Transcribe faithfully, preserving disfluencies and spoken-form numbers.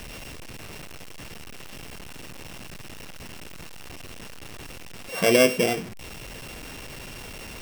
خلاص يا عم.